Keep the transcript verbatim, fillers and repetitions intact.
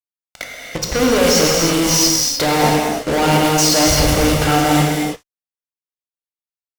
It's pretty basic. Please don't whine and stuff before you comment.